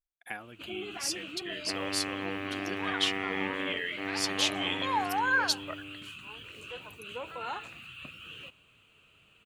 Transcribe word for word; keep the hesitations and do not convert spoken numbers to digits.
Allegheny Center is also home to the National Aviary situated within West Park.